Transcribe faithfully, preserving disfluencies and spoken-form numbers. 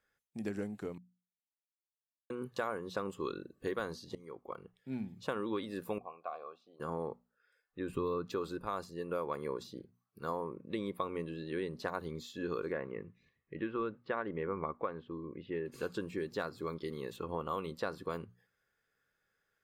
你的人格？跟家人相处的陪伴时间有关。嗯，像如果一直疯狂打游戏，然后比如说 百分之九十 的时间都在玩游戏，然后另一方面就是有点家庭失和的概念，也就是说家里没办法灌输一些比较正确的价值观给你的时候，然后你价值观